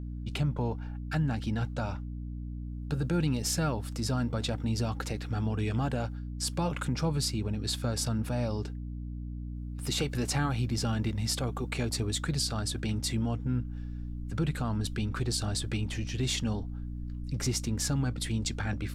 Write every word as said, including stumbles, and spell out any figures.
Ikempo and Naginata. But the building itself, designed by Japanese architect Mamoru Yamada, sparked controversy when it was first unveiled. If the shape of the tower he designed in historical Kyoto was criticised for being too modern, the Budokan was being criticised for being too traditional, existing somewhere between Japan before